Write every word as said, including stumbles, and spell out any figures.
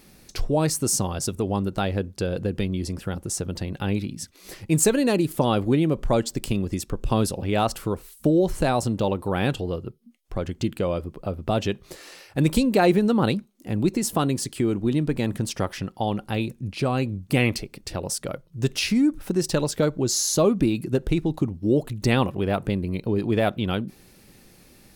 twice the size of the one that they had uh, they'd been using throughout the seventeen eighties. In seventeen eighty-five, William approached the king with his proposal. He asked for a four thousand dollars grant, although the project did go over, over budget, and the king gave him the money, and with this funding secured, William began construction on a gigantic telescope. The tube for this telescope was so big that people could walk down it without bending, without, you know,